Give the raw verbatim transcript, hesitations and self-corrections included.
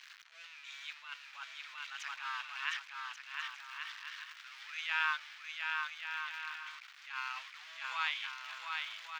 พรุ่งนี้มันวันหยุดราชการนะรู้หรือยังรู้หรือยังหยุดยาวด้วย